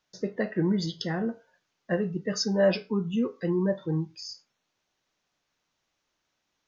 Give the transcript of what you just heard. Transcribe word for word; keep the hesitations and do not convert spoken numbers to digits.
spectacle musical avec des personnages audio animatronics.